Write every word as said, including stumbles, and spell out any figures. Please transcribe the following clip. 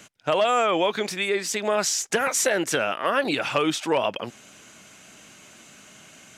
Hello, welcome to the Age of Sigmar Stat Center. I'm your host, Rob. I'm